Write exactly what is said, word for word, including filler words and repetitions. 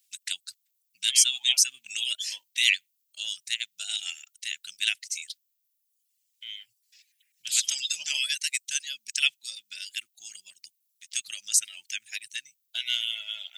من الكوكب. ده بسبب ايه؟ بسبب ان هو تعب اه تعب بقى تعب كان بيلعب كتير. طب انت من ضمن هواياتك التانية بتلعب غير الكورة برضو بتقرأ مثلا او بتعمل حاجة تاني؟ انا